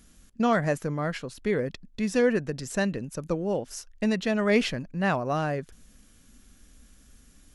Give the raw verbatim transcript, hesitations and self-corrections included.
Nor has the martial spirit deserted the descendants of the wolves in the generation now alive.